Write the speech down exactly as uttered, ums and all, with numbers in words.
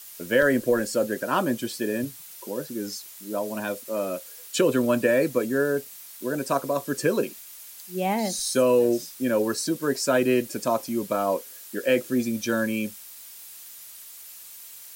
a very important subject that I'm interested in, of course, because we all want to have uh, children one day, but you're we're going to talk about fertility. Yes. So, you know, we're super excited to talk to you about your egg freezing journey.